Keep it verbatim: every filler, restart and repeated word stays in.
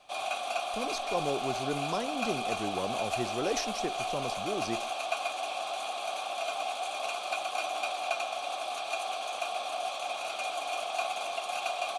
Thomas Cromwell was reminding everyone of his relationship to Thomas Wolsey